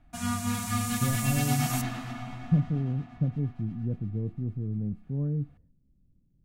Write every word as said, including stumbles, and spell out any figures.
There are temple, temples you have to go through for the main story.